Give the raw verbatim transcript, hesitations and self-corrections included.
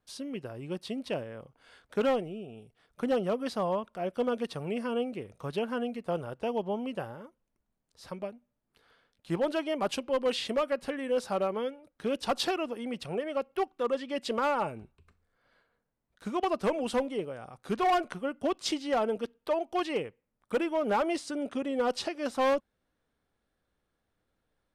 습니다. 이거 진짜예요. 그러니 그냥 여기서 깔끔하게 정리하는 게, 거절하는 게 더 낫다고 봅니다. 삼 번. 기본적인 맞춤법을 심하게 틀리는 사람은 그 자체로도 이미 정례미가 뚝 떨어지겠지만 그거보다 더 무서운 게 이거야. 그동안 그걸 고치지 않은 그 똥꼬집, 그리고 남이 쓴 글이나 책에서